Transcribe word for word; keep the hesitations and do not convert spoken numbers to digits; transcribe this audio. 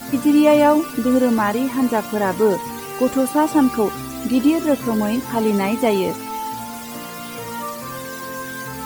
नाइजेरियायाव धोरोमारि हान्जाफोराबो गथ'सा सानखौ गिदिर रोखोमै फालिनाय जायो।